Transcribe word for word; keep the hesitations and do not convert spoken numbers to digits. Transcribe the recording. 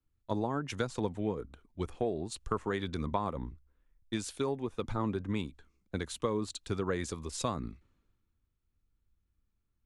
A large vessel of wood, with holes perforated in the bottom, is filled with the pounded meat and exposed to the rays of the sun.